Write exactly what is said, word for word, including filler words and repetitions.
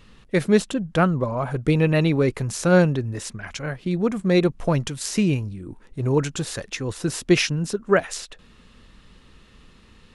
If Mister Dunbar had been in any way concerned in this matter, he would have made a point of seeing you in order to set your suspicions at rest.